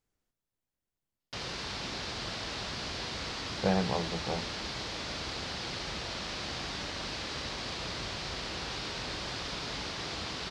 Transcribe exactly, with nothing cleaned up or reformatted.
فاهم قصدك اه.